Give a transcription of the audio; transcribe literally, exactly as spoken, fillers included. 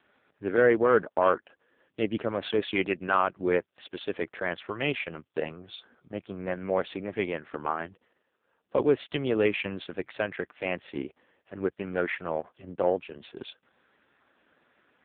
The very word art may become associated not with specific transformation of things, making them more significant for mind, but with stimulations of eccentric fancy and with emotional indulgences.